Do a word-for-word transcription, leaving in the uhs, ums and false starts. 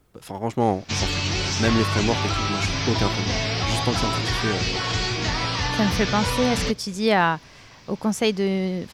Enfin, franchement, même les frameworks et tout, moi je suis aucun framework. Juste tant que ça me fait kiffer. Euh... Ça me fait penser à ce que tu dis à, au conseil de.